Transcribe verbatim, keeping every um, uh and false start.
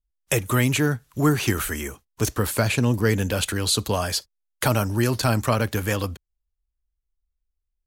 At Grainger, we're here for you with professional-grade industrial supplies. Count on real-time product availability.